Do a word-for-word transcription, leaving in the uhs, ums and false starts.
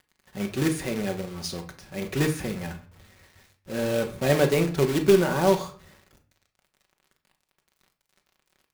Ein Cliffhanger, wenn man sagt. Ein Cliffhanger. Äh, weil man denkt, ich bin auch